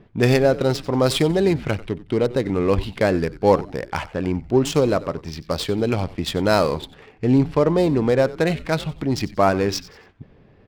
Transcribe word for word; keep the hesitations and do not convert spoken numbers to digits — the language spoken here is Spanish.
Desde la transformación de la infraestructura tecnológica del deporte hasta el impulso de la participación de los aficionados, el informe enumera tres casos principales